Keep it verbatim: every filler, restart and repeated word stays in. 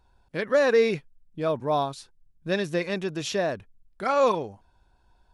"Get ready!" yelled Ross. Then as they entered the shed, "Go!"